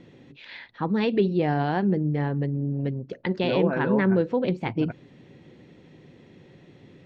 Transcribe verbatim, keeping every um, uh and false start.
Không ấy, bây giờ á, mình à, mình mình anh cho Đúng em rồi, khoảng đúng năm rồi. mươi phút em sạc điện